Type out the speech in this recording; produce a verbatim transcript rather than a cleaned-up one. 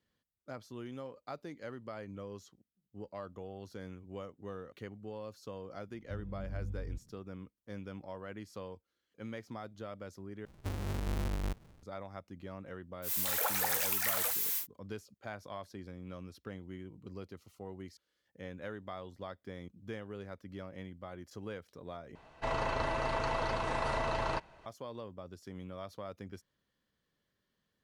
Absolutely. You know, I think everybody knows what our goals and what we're capable of. So I think everybody has that instilled in, in them already. So it makes my job as a leader. I don't have to get on everybody as much. You know, everybody, this past off season, you know, in the spring, we, we lifted for four weeks and everybody was locked in. Didn't really have to get on anybody to lift a lot. That's what I love about this team. You know, that's why I think this